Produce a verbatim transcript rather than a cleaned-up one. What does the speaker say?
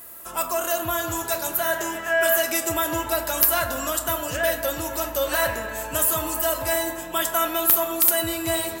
A correr mas nunca cansado, perseguido mas nunca cansado. Nós estamos bem, tô no controlado. Não somos alguém, mas também somos sem ninguém.